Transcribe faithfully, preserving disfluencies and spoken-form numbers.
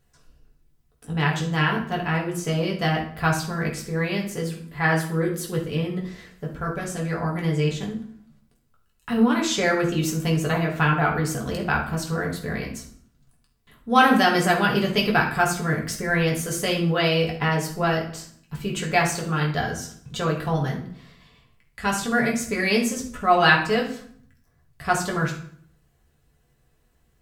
Imagine that, that I would say that customer experience is has roots within the purpose of your organization. I want to share with you some things that I have found out recently about customer experience. One of them is I want you to think about customer experience the same way as what a future guest of mine does, Joey Coleman. Customer experience is proactive. Customer